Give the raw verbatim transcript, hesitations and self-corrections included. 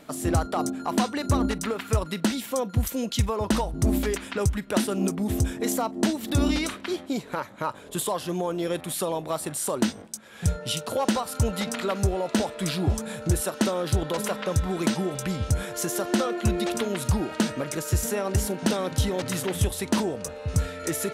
C'est la table, affablé par des bluffeurs, des biffins bouffons qui veulent encore bouffer là où plus personne ne bouffe. Et ça bouffe de rire. Hi, ha, ha. Ce soir je m'en irai tout seul embrasser le sol. J'y crois parce qu'on dit que l'amour l'emporte toujours. Mais certains jours dans certains bourgs et gourbis, c'est certain que le dicton se gourre, malgré ses cernes et son teint qui en disent long sur ses courbes. Et c'est